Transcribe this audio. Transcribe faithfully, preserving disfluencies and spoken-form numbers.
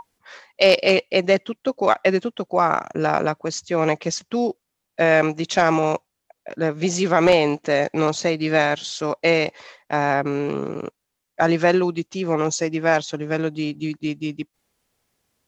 E, e, ed, è tutto qua, ed è tutto qua la, la questione, che se tu ehm, diciamo visivamente non sei diverso e ehm, a livello uditivo non sei diverso, a livello di, di, di, di, di